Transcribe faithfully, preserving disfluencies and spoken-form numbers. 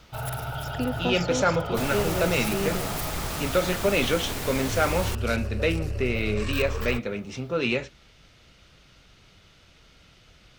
Y empezamos con una junta médica, y entonces con ellos comenzamos durante veinte días, veinte a veinticinco días,